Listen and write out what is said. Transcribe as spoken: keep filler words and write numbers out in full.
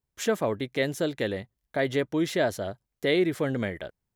खुबश्या फावटीं कॅन्सल केलें, काय जे पयशे आसा, तेय रिफंड मेळटात.